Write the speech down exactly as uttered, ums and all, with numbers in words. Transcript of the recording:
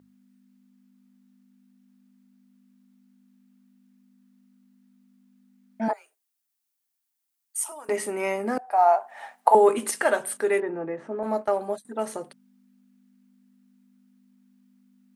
はい。そうですね、なんか、こう一から作れるので、そのまた面白さと